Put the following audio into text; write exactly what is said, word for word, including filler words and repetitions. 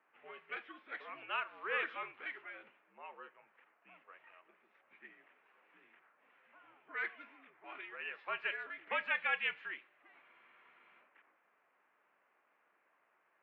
Boy, metrosexual. I'm not Rick. I'm Bigger Man. I'm not Rick. I'm Steve right now. This is Steve. Steve. Rick, this is funny. Right here. Punch that tree. Punch that goddamn tree.